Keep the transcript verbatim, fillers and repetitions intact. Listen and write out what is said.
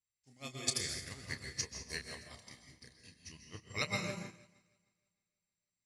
Sumado este año en el Sonoteca Martin Luther King junior a la madre